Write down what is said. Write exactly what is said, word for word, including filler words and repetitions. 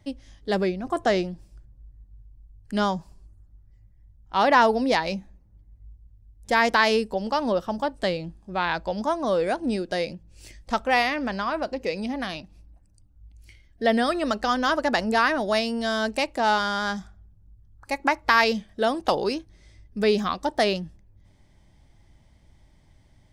là vì nó có tiền. No. Ở đâu cũng vậy. Trai Tây cũng có người không có tiền và cũng có người rất nhiều tiền. Thật ra mà nói về cái chuyện như thế này, là nếu như mà con nói với các bạn gái mà quen uh, các uh, các bác Tây lớn tuổi vì họ có tiền,